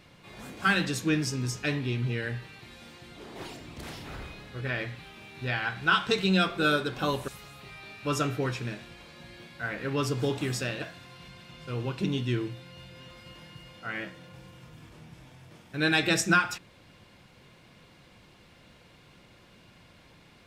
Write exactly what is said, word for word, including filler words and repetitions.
Kinda just wins in this endgame here. Okay. Yeah, not picking up the, the Pelipper was unfortunate. Alright, it was a bulkier set. So what can you do? Alright. And then I guess not...